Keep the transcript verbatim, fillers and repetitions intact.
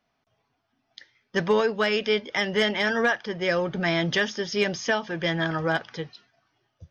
The boy waited and then interrupted the old man just as he himself had been interrupted.